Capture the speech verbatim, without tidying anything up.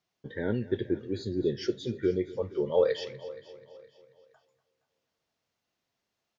Und Herren, bitte begrüßen Sie den Schützenkönig von Donaueschingen.